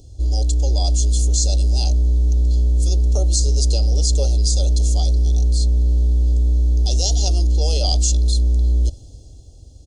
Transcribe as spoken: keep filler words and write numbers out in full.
multiple options for setting that. For the purposes of this demo, let's go ahead and set it to five minutes. I then have employee options.